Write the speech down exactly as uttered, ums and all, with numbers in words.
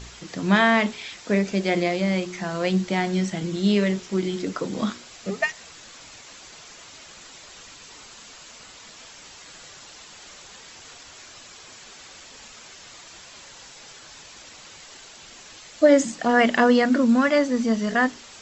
de tomar, pero que ya le había dedicado veinte años al Liverpool y yo como, pues, a ver, habían rumores desde hace rato